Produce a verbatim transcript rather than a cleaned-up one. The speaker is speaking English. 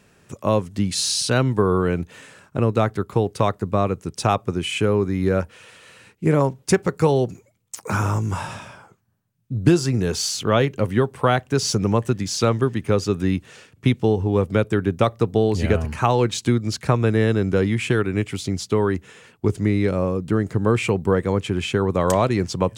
of December. And I know Doctor Cole talked about at the top of the show the, uh, you know, typical um, busyness, right, of your practice in the month of December because of the people who have met their deductibles. Yeah. You got the college students coming in, and uh, you shared an interesting story with me uh, during commercial break. I want you to share with our audience about